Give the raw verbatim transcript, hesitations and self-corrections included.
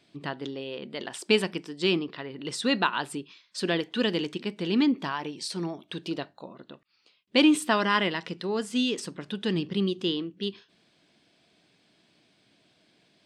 Delle, della spesa chetogenica, le, le sue basi, sulla lettura delle etichette alimentari sono tutti d'accordo. Per instaurare la chetosi, soprattutto nei primi tempi,